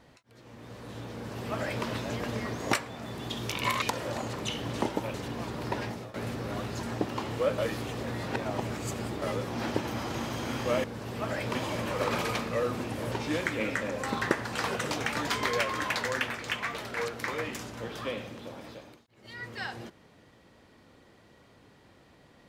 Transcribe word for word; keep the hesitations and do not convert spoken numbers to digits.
What? I, right. Or Virginia has. Or Spain.